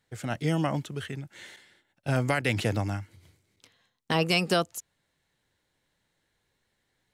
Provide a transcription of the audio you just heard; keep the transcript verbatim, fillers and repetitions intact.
Even naar Irma om te beginnen. Uh, waar denk jij dan aan? Nou, ik denk dat